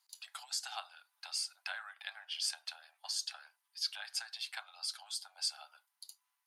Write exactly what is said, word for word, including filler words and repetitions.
Die größte Halle, das Direct Energy Center im Ostteil, ist gleichzeitig Kanadas größte Messehalle.